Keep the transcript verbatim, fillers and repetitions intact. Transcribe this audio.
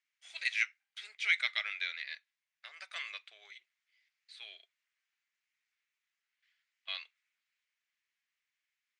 徒歩でじゅっぷんちょいかかるんだよね。なんだかんだ遠い。そう。あの